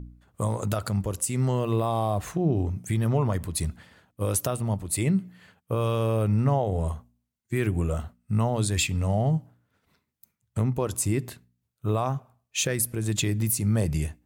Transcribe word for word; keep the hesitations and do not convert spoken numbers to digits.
Dacă împărțim la... Fu, vine mult mai puțin. Stați numai puțin. nouă virgulă nouăzeci și nouă împărțit la șaisprezece ediții medie.